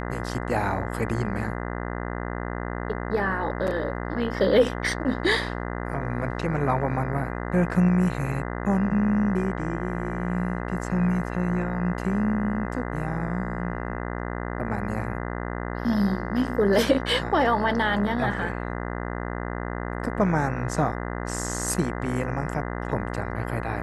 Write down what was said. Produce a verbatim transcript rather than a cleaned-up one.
เพลงคิดยาวเคยได้ยินไหมครับคิดยาวเออไม่เคย เอามันที่มันร้องประมาณว่าเธอคงมีเหตุผลดีๆที่ทำให้เธอยอมทิ้งทุกอย่างประมาณเนี้ยฮะอืมไม่คุ้นเลย ปล่อยออกมานานยังโอเคอะคะก็ประมาณสองสี่ปีแล้วมั้งครับผมจำไม่ค่อยได้